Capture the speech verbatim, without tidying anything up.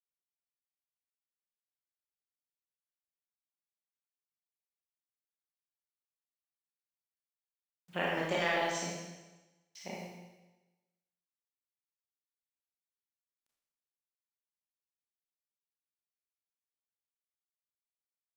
Realmente no era así. Sí.